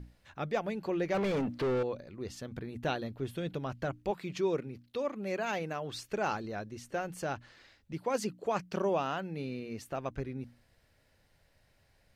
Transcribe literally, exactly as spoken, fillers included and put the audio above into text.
Abbiamo in collegamento, lui è sempre in Italia in questo momento, ma tra pochi giorni tornerà in Australia a distanza di quasi quattro anni, stava per iniziare